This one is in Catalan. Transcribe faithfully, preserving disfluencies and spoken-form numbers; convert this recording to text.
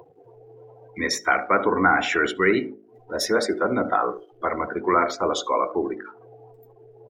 Més tard va tornar a Shrewsbury, la seva ciutat natal, per matricular-se a l'escola pública.